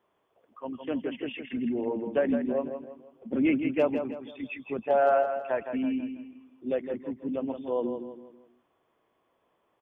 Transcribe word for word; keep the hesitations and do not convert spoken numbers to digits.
کۆمیسیۆن پێشکەشی کردی بۆ وەزاری بڕگەیەکی کا بۆ پرسیی کۆتا کاکی لای کەرکووک و لە مەسڵ